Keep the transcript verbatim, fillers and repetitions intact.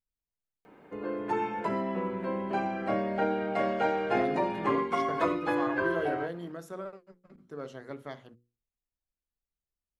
يعني ممكن لو انت اشتغلت في عربية ياباني مثلا تبقى شغال فيها